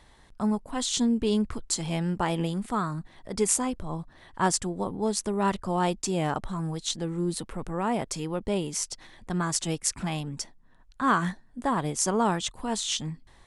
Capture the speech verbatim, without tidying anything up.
On a question being put to him by Lin Fang, a disciple, as to what was the radical idea upon which the rules of propriety were based, the master exclaimed, "Ah, that is a large question.